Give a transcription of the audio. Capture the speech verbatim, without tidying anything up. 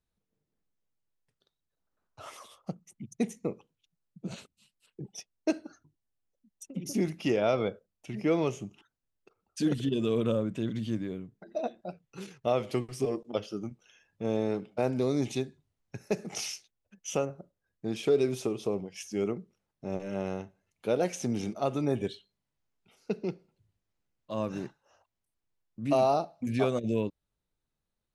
Ne diyor? Türkiye abi. Türkiye olmasın. Türkiye doğru abi, tebrik ediyorum. Abi çok zor başladın. Ee, ben de onun için sana şöyle bir soru sormak istiyorum. Ee, galaksimizin adı nedir? Abi bir A, vizyon adı oldu.